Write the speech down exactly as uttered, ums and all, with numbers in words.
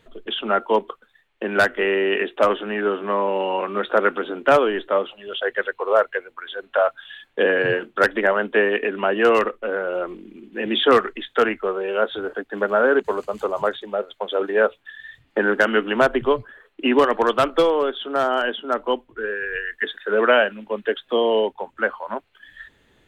Es una COP en la que Estados Unidos no, no está representado, y Estados Unidos hay que recordar que representa eh, prácticamente el mayor eh, emisor histórico de gases de efecto invernadero y por lo tanto la máxima responsabilidad en el cambio climático. Y bueno, por lo tanto es una es una COP eh, que se celebra en un contexto complejo, ¿no?